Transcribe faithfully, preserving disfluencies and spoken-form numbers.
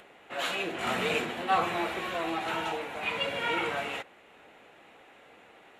Amin. Amin.